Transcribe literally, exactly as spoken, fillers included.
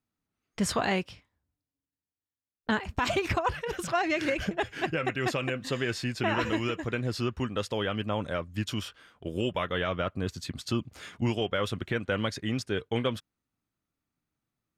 Det tror jeg ikke. Nej, bare helt kort. Det tror jeg virkelig ikke. Ja, men det er jo så nemt. Så vil jeg sige til lytterne derude, at på den her side af pulten, der står jeg. Mit navn er Vitus Robak, og jeg har været den næste times tid. Udråb er jo som bekendt Danmarks eneste ungdoms